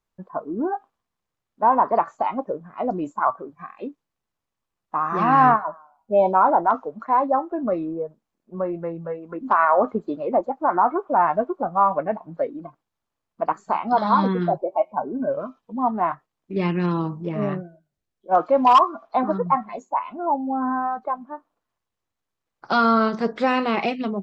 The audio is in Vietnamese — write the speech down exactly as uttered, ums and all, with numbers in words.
thử đó là cái đặc sản của Thượng Hải là mì xào Thượng Hải. Dạ. À, nghe nói là nó cũng khá giống với mì mì mì mì mì Tàu á, thì chị nghĩ là chắc là nó rất là nó rất là ngon và nó đậm vị nè. Mà đặc sản ở đó thì chúng ta À, sẽ phải thử nữa, đúng không nào? dạ rồi, Ừ. dạ. Rồi cái món em có thích Ừ. ăn hải sản không uh, Trâm ha? Ờ, thật ra là em là một